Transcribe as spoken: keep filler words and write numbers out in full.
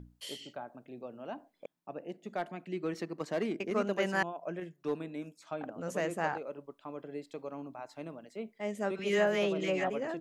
Add to कार्टमा click गर्नु होला। अब एड टु कार्टमा क्लिक गरिसके पछाडी यदि तपाईसँग अलरेडी डोमेन नेम छैन, तपाईले कतै अरु ठाउँबाट रेजिस्टर गराउनु भएको छैन भने चाहिँ